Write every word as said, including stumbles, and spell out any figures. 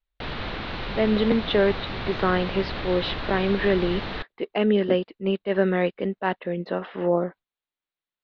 Benjamin Church designed his force primarily to emulate Native American patterns of war.